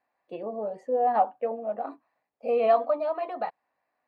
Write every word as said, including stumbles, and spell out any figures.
kiểu hồi xưa học chung rồi đó. Thì ông có nhớ mấy đứa bạn